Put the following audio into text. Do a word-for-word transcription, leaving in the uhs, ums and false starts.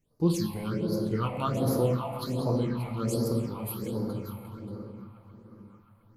Busbahn gehört nach wie vor zum Comic-Universum von Alfred Oken.